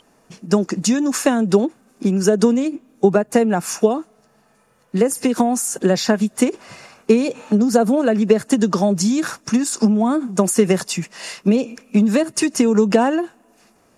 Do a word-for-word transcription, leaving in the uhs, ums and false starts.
Donc Dieu nous fait un don, il nous a donné au baptême la foi, l'espérance, la charité, et nous avons la liberté de grandir plus ou moins dans ces vertus. Mais une vertu théologale